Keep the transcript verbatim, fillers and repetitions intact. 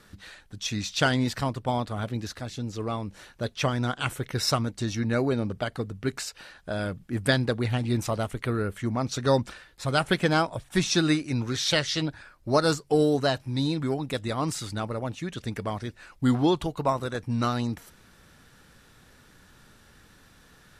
The Chinese counterpart are having discussions around that China-Africa summit, as you know, and on the back of the BRICS uh, event that we had here in South Africa a few months ago. South Africa now officially in recession. What does all that mean? We won't get the answers now, but I want you to think about it. We will talk about it at nine.